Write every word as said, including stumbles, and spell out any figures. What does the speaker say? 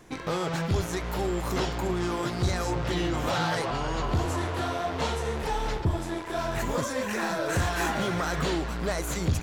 Muzyku chrukuju, nie ubywaj. Muzyka, muzyka, muzyka. Nie magu, nice it,